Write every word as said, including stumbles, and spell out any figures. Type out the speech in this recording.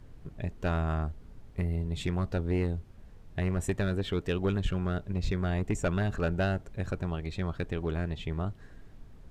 את הנשימות אוויר. האם עשיתם איזשהו תרגול נשימה, נשימה? הייתי שמח לדעת איך אתם מרגישים אחרי תרגולי הנשימה.